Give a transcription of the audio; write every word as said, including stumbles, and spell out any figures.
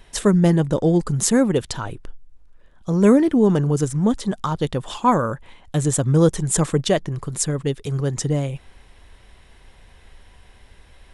For men of the old conservative type, a learned woman was as much an object of horror as is a militant suffragette in conservative England today.